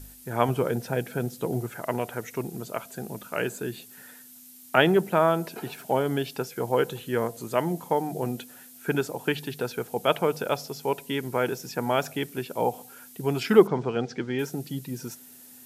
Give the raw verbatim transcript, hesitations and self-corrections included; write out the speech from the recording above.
Wir haben so ein Zeitfenster ungefähr anderthalb Stunden bis achtzehn Uhr dreißig eingeplant. Ich freue mich, dass wir heute hier zusammenkommen und finde es auch richtig, dass wir Frau Berthold zuerst das Wort geben, weil es ist ja maßgeblich auch die Bundesschülerkonferenz gewesen, die dieses